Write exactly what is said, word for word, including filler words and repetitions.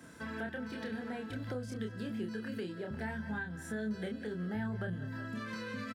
Và trong chương trình hôm nay chúng tôi xin được giới thiệu tới quý vị giọng ca Hoàng Sơn đến từ Melbourne.